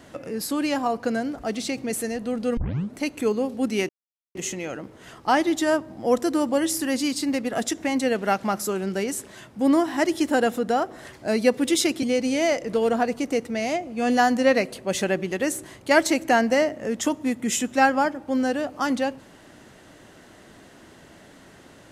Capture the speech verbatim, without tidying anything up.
Suriye halkının acı çekmesini durdurmanın tek yolu bu diye düşünüyorum. Ayrıca Orta Doğu barış süreci için de bir açık pencere bırakmak zorundayız. Bunu her iki tarafı da yapıcı şekilleriye doğru hareket etmeye yönlendirerek başarabiliriz. Gerçekten de çok büyük güçlükler var. Bunları ancak